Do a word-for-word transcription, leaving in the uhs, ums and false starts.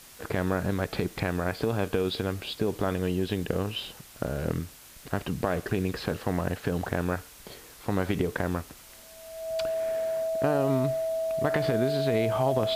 camera and my tape camera. I still have those and I'm still planning on using those. Um, I have to buy a cleaning set for my film camera, for my video camera. Um, like I said, this is a Halda